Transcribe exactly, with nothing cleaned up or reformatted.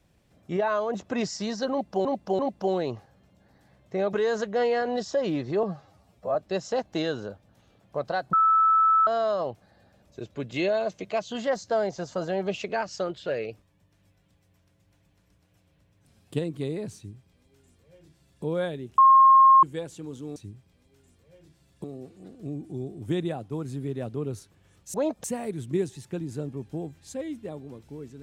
E aonde precisa não põe, não põe, não põe. Tem empresa ganhando nisso aí, viu? Pode ter certeza. Contrato não. Vocês podiam ficar sugestão, hein? Vocês fazerem uma investigação disso aí. Quem que é esse? Ô, Eric, se tivéssemos um, um, um, um vereadores e vereadoras sérios mesmo fiscalizando pro povo, isso aí tem alguma coisa, né?